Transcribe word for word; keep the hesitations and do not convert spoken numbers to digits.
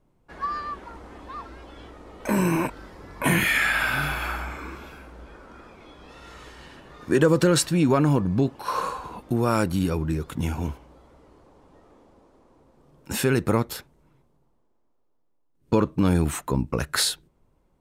Vydavatelství One Hot Book uvádí audioknihu. Philip Roth, Portnoyův komplex.